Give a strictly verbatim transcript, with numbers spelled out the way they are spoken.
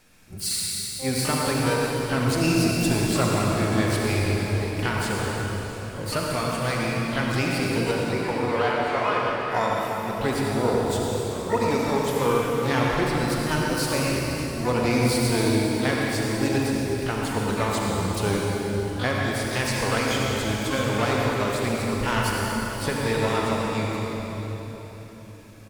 is something that comes easy to someone who has been incarcerated. Or sometimes maybe comes easy to the people who are outside of the prison walls. What are your thoughts for how prisoners understand what it is to have this liberty that comes from the gospel and to have this aspiration to turn away from those things in the past and set their lives on the new?